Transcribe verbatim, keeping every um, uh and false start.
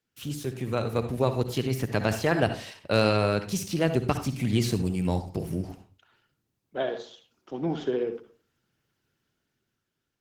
fils que va, va pouvoir retirer cette abbatiale. Euh, Qu'est-ce qu'il a de particulier, ce monument, pour vous? Ben, pour nous, c'est